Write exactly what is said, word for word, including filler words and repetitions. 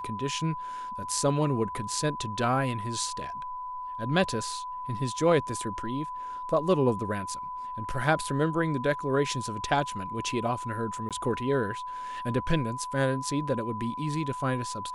condition that someone would consent to die in his stead. Admetus, in his joy at this reprieve, thought little of the ransom, and perhaps remembering the declarations of attachment which he had often heard from his courtiers and dependents, fancied that it would be easy to find a substitute.